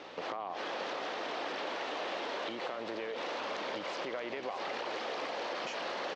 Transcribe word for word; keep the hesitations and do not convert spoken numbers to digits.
とか、いい感じでいつきがいれば